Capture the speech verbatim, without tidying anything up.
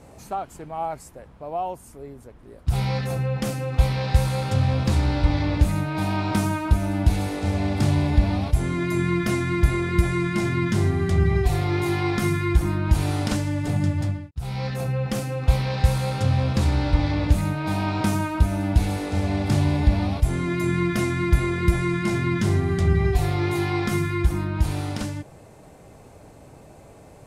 Sāksim ārstēt pa valsts līdzekļiem.